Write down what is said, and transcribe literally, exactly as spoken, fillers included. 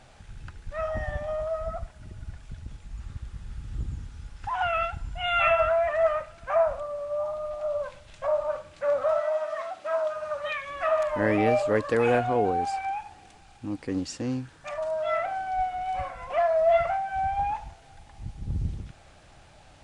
There he is, right there where that hole is. Oh, can you see him?